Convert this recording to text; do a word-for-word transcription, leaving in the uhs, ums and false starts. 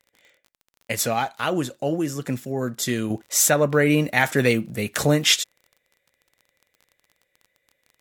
And so I, I was always looking forward to celebrating after they, they clinched.